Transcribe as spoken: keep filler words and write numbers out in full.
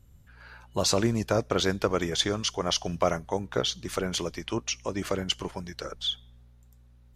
La salinitat presenta variacions quan es comparen conques, diferents latituds o diferents profunditats.